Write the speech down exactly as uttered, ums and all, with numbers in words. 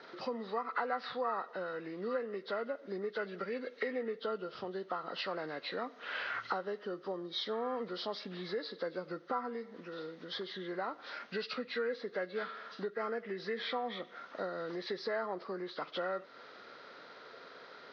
promouvoir à la fois euh, les nouvelles méthodes, les méthodes hybrides et les méthodes fondées par, sur la nature, avec euh, pour mission de sensibiliser, c'est-à-dire de parler de, de ces sujets-là, de structurer, c'est-à-dire de permettre les échanges euh, nécessaires entre les startups.